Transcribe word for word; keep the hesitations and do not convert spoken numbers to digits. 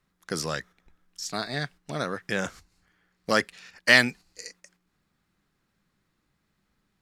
Because, like, it's not, yeah, whatever. Yeah. Like, and